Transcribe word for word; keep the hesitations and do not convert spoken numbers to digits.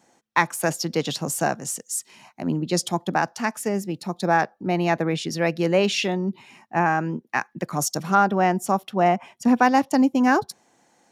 access to digital services. I mean, we just talked about taxes. We talked about many other issues, regulation, um, the cost of hardware and software. So have I left anything out?